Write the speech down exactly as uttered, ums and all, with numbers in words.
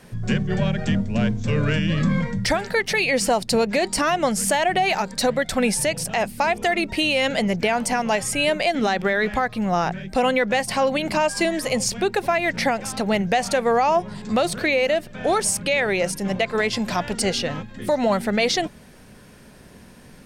If you want to keep life serene. Trunk or treat yourself to a good time on Saturday, October twenty-sixth at five thirty p.m. in the Downtown Lyceum and Library parking lot. Put on your best Halloween costumes and spookify your trunks to win Best Overall, Most Creative, or Scariest in the decoration competition. For more information,